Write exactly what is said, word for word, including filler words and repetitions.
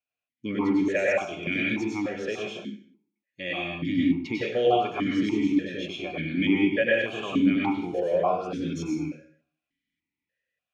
You want to be fast to begin this conversation and you can take hold of the conversation potentially and maybe beneficial and meaningful for all those in this moment.